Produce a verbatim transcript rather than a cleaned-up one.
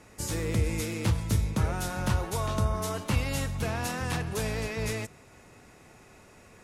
Say I want it that way.